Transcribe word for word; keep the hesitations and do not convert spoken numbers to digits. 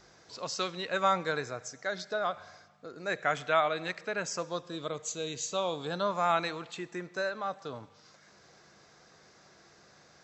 z osobní evangelizace. Každá, ne každá, ale některé soboty v roce jsou věnovány určitým tématům.